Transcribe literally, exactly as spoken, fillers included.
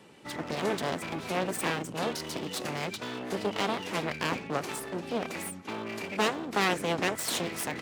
With the images, compare the sounds linked to each image. You can edit how your app looks and feels. Then there is the Events Sheet section.